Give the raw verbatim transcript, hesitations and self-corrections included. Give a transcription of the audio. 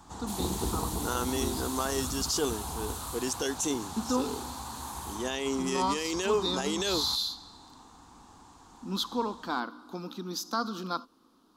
Nah, I mean, I'm out here just chilling, but it's thirteen. Então, so, you ain't, you ain't know, now you know. Nos colocar como que no estado de natureza